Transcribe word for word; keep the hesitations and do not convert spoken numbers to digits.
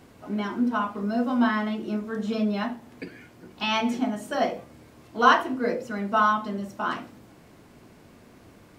mountaintop removal mining in Virginia and Tennessee. Lots of groups are involved in this fight.